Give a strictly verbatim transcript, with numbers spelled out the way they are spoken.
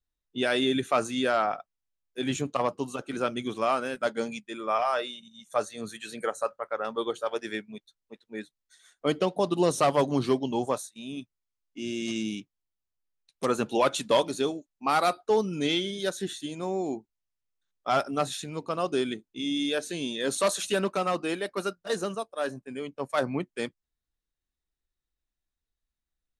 e aí ele fazia, ele juntava todos aqueles amigos lá, né, da gangue dele lá, e, e fazia uns vídeos engraçados pra caramba. Eu gostava de ver muito, muito mesmo. Ou então quando lançava algum jogo novo assim, e, por exemplo, Watch Dogs, eu maratonei assistindo, assistindo no canal dele. E assim, eu só assistia no canal dele é coisa de dez anos atrás, entendeu? Então faz muito tempo.